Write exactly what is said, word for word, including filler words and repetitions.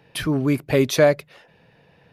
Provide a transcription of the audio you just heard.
two-week paycheck